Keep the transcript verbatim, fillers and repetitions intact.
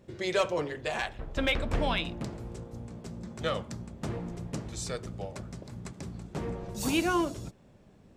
beat up on your dad. To make a point. No. To set the bar. We don't